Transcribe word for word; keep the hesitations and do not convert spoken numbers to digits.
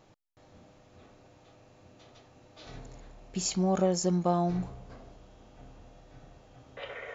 письмо розенбаум